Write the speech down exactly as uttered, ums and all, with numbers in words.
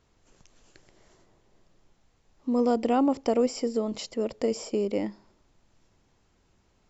мылодрама второй сезон четвертая серия